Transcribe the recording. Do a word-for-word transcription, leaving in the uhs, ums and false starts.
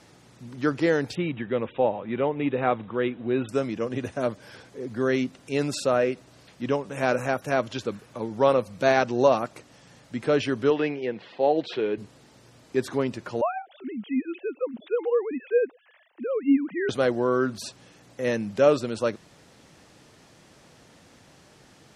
you're guaranteed you're going to fall. You don't need to have great wisdom. You don't need to have great insight. You don't have to have just a, a run of bad luck. Because you're building in falsehood, it's going to collapse. I mean, Jesus said something similar when he said, you know, he who hears my words and does them is like